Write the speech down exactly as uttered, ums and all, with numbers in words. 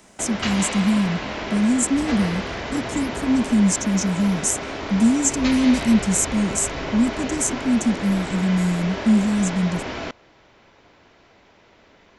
Surprise to him, but his neighbor, a clerk from the king's treasure house, gazed around the empty space with the disappointed air of a man who has been defeated.